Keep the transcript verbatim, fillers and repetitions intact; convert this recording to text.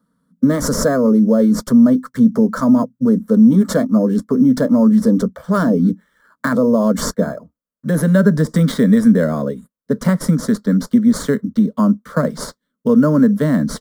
necessarily ways to make people come up with the new technologies, put new technologies into play at a large scale. There's another distinction, isn't there, Ollie? The taxing systems give you certainty on price. We'll know in advance